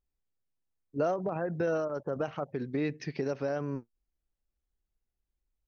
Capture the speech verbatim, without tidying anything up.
لا، بحب اتابعها في البيت كده، فاهم؟